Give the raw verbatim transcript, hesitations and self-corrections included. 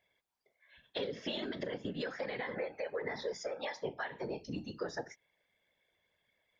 El film recibió generalmente buenas reseñas de parte de críticos occidentales.